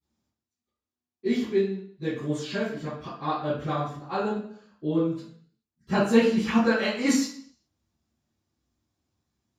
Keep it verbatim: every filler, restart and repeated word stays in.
Ich bin der große Chef, ich habe Pa A äh, Plan von allem und tatsächlich hat er er ist